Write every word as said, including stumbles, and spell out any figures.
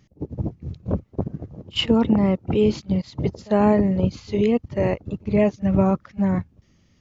черная песня специальный света и грязного окна